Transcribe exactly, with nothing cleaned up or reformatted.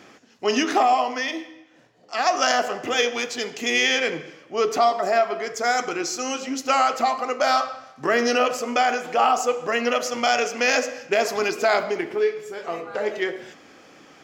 When you call me, I laugh and play with you and kid, and we'll talk and have a good time. But as soon as you start talking about bringing up somebody's gossip, bringing up somebody's mess, that's when it's time for me to click and say, oh, thank you.